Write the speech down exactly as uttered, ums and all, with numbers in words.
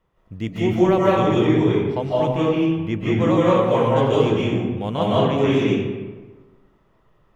ডিপুৰ পৰা বাগলৈ গৈ সম্প্ৰতি ডিব্ৰুগড়ৰ কৰ্মৰত যদিও মনত পৰিছিল